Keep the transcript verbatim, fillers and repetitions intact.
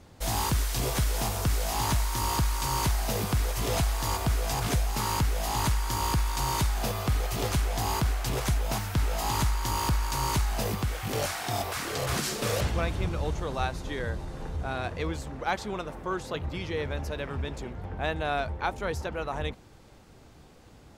When I came to Ultra last year, uh, it was actually one of the first like D J events I'd ever been to. And uh, after I stepped out of the Heineken